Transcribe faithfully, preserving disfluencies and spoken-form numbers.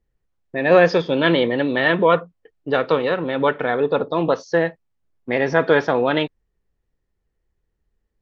मैंने तो ऐसा सुना नहीं। मैंने मैं बहुत जाता हूँ यार, मैं बहुत ट्रैवल करता हूँ बस से। मेरे साथ तो ऐसा हुआ नहीं।